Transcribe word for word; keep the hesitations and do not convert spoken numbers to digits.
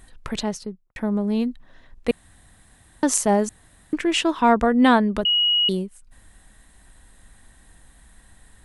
protested Tourmaline. The clause says the country shall harbor none but thieves.